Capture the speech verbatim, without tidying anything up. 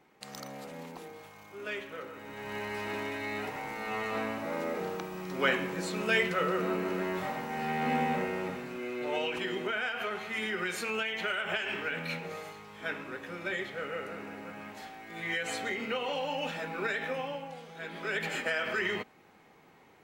Later, when it's later, all you ever hear is later, Henrik, Henrik, later. Yes, we know, Henrik, oh, Henrik, every